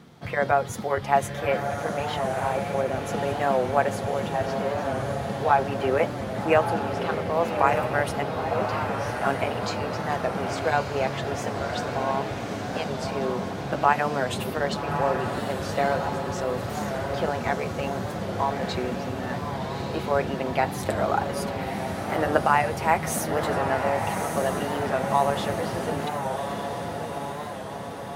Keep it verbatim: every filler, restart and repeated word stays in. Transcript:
Care about Spore Test Kit informational guide for them so they know what a spore test is and why we do it. We also use chemicals, bioimmerse and biotest on any tubes in that that we scrub. We actually submerge them all into the bioimmersed first before we even sterilize them, so killing everything on the tubes in that before it even gets sterilized. And then the Biotex, which is another chemical that we use on all our surfaces. And